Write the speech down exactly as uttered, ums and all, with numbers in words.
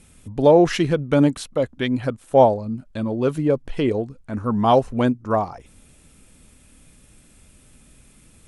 The blow she had been expecting had fallen, and Olivia paled and her mouth went dry.